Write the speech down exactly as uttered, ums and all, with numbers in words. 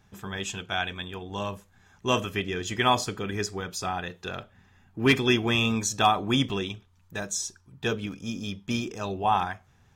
information about him, and you'll love love the videos. You can also go to his website at uh, wiggly wings dot weebly. That's W E E B L Y